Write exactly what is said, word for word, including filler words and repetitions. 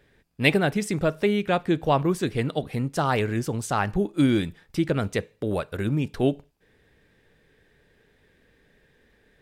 ในขณะที่ sympathy ครับคือความรู้สึกเห็นอกเห็นใจหรือสงสารผู้อื่นที่กำลังเจ็บปวดหรือมีทุกข์